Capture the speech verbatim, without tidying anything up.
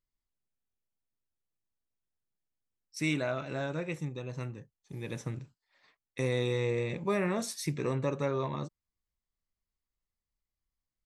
Sí, la, la verdad que es interesante, es interesante. Eh, bueno, no sé si preguntarte algo más.